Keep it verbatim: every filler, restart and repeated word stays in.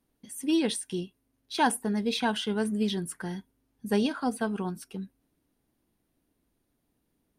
Свияжский, часто навещавший Воздвиженское, заехал за Вронским.